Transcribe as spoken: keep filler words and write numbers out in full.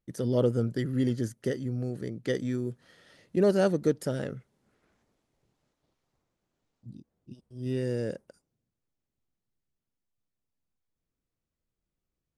It's a lot of them. They really just get you moving, get you, you know, to have a good time. Y- Yeah.